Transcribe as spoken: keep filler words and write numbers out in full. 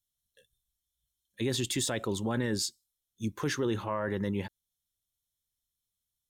I guess there's two cycles. One is you push really hard and then you